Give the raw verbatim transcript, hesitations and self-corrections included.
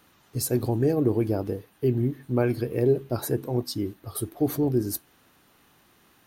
Et sa grand-mère le regardait, émue, malgré elle, par cet entier, par ce profond désespoir.